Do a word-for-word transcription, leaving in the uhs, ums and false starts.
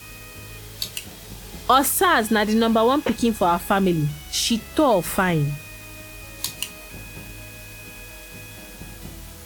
Osas na the number one pikin for her family. She tall fine.